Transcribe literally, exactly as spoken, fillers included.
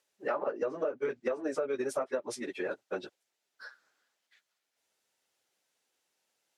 Ya ama yazın da böyle, yazın da insan böyle deniz tatili yapması gerekiyor yani bence.